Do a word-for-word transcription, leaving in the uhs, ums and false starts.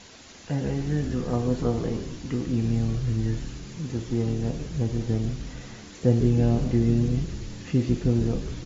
I rather do hours of like do email and just just be like rather than standing out doing physical jobs.